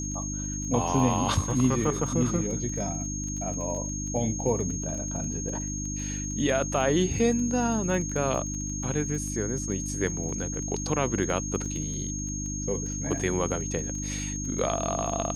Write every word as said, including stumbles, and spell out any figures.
もう常ににじゅう、にじゅうよじかんあのオンコールみたいな感じで。いや大変だ。なんかあれですよね、そのいつでもなんかこうトラブルがあった時にそうですね、電話がみたいな。うわ